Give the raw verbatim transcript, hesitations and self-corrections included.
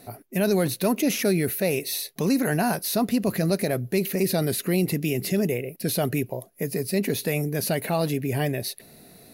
In other words, don't just show your face. Believe it or not, some people can look at a big face on the screen to be intimidating to some people. It's, it's interesting, the psychology behind this.